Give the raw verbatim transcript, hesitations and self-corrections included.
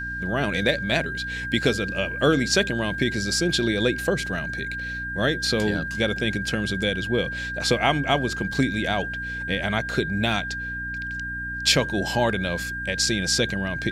the round, and that matters because an early second round pick is essentially a late first round pick, right? So yeah. you got to think in terms of that as well. So I'm, I was completely out, and I could not chuckle hard enough at seeing a second round pick